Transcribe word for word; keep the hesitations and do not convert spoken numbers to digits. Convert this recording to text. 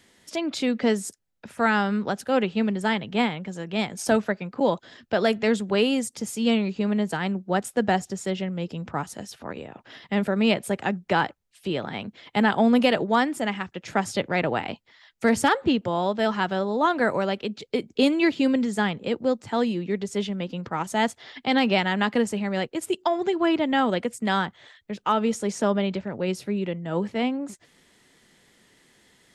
interesting too, because from let's go to human design again, because again, it's so freaking cool. But like there's ways to see in your human design what's the best decision making process for you. And for me, it's like a gut feeling. And I only get it once and I have to trust it right away. For some people, they'll have it a little longer, or like it, it in your human design, it will tell you your decision making process. And again, I'm not going to sit here and be like, it's the only way to know. Like it's not. There's obviously so many different ways for you to know things.